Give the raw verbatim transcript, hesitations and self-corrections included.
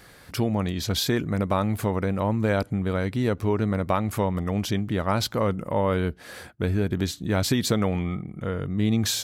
symptomerne i sig selv. Man er bange for, hvordan omverdenen vil reagere på det. Man er bange for, at man nogensinde bliver rask. Og, og hvad hedder det? Hvis jeg har set sådan nogle øh, menings